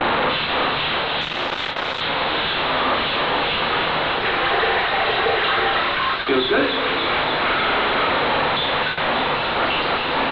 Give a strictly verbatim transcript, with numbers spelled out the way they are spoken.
Feels good?